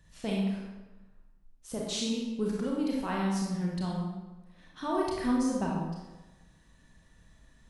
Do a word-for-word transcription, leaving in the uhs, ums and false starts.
"Think," said she, with gloomy defiance in her tone, "how it comes about.